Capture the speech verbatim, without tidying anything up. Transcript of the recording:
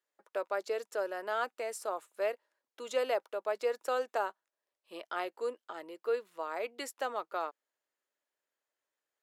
लॅपटॉपाचेर चलना तें सॉफ्टवॅर तुज्या लॅपटॉपाचेर चलता हें आयकून आनीकय वायट दिसता म्हाका.